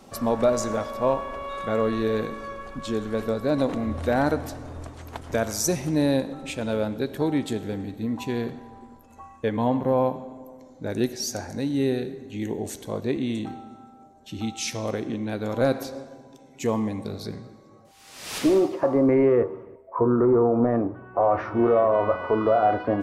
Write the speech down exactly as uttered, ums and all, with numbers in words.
ما بعضی وقتها برای جلوه دادن اون درد در ذهن شنونده طوری جلوه میدیم که امام را در یک صحنه گیر و افتاده ای که هیچ چاره‌ای ندارد جا میندازیم. این کلمه کل یوم عاشورا و کل ارض